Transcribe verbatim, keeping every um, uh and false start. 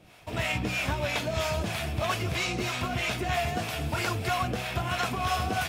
Maybe how we love, oh, you mean you bloody dead, where you going by the board?